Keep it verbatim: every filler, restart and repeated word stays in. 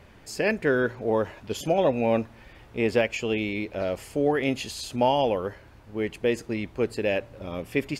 Center, or the smaller one, is actually uh, four inches smaller, which basically puts it at uh, fifty